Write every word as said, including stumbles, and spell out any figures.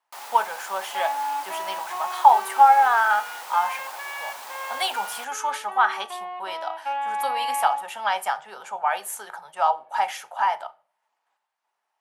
或者说是就是那种什么套圈啊啊什么的，那种其实说实话还挺贵的，就是作为一个小学生来讲，就有的时候玩一次可能就要五块十块的。